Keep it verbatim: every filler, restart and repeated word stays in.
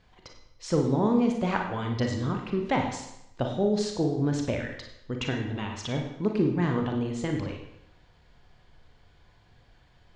So long as that one does not confess, the whole school must bear it, returned the master, looking round on the assembly.